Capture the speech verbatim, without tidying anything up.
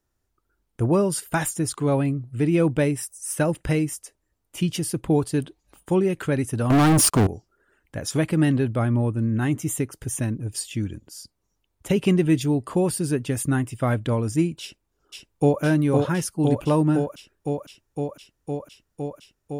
The world's fastest growing, video-based, self-paced, teacher-supported, fully accredited online school that's recommended by more than ninety-six percent of students. Take individual courses at just ninety-five dollars each, or earn your or, high school or, diploma or, or, or, or, or, or,